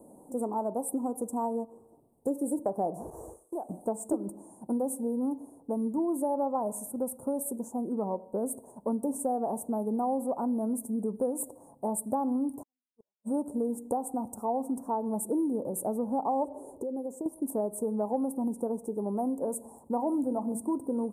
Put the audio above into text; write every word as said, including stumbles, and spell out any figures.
Das ist am allerbesten heutzutage durch die Sichtbarkeit. Ja, das stimmt. Und deswegen, wenn du selber weißt, dass du das größte Geschenk überhaupt bist und dich selber erstmal genauso annimmst, wie du bist, erst dann wirklich das nach draußen tragen, was in dir ist. Also hör auf, dir immer Geschichten zu erzählen, warum es noch nicht der richtige Moment ist, warum du noch nicht gut genug